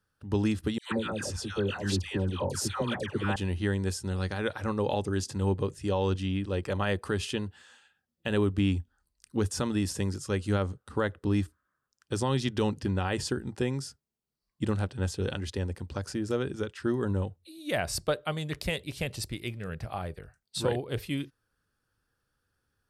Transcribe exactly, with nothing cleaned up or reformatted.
belief, but you might not necessarily understand it all. So I can imagine you're hearing this and they're like, I, I don't know all there is to know about theology. Like, am I a Christian? And it would be with some of these things, it's like you have correct belief. As long as you don't deny certain things, you don't have to necessarily understand the complexities of it. Is that true or no? Yes, but I mean, there can't you can't just be ignorant either. So right. if you